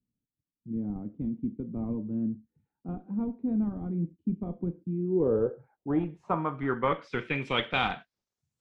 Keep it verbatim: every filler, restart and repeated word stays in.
Yeah, I can't keep it bottled in. Uh, how can our audience keep up with you or read some of your books or things like that?